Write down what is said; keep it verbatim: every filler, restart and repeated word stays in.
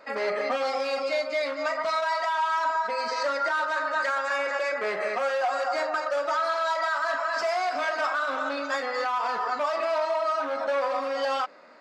হয়েছে যে মতওয়ালা বিশ্ব জাহান জাহাতে হলো যে মতওয়ালা সে হলো আমি আল্লাহ